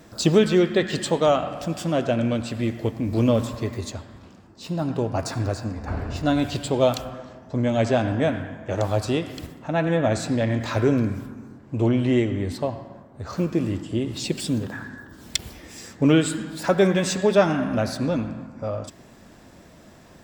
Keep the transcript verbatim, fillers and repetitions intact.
집을 지을 때 기초가 튼튼하지 않으면 집이 곧 무너지게 되죠. 신앙도 마찬가지입니다. 신앙의 기초가 분명하지 않으면 여러 가지 하나님의 말씀이 아닌 다른 논리에 의해서 흔들리기 쉽습니다. 오늘 사도행전 십오 장 말씀은